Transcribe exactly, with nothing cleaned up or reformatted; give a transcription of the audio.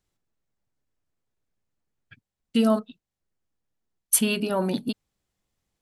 Diomi, sí, Diomi.